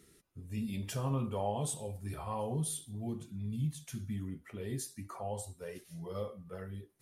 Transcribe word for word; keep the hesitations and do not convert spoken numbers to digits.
The internal doors of the house would need to be replaced because they were very